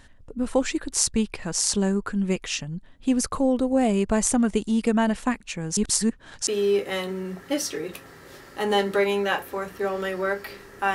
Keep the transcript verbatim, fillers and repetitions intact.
but before she could speak her slow conviction, he was called away by some of the eager manufacturers. Be in history, and then bringing that forth through all my work.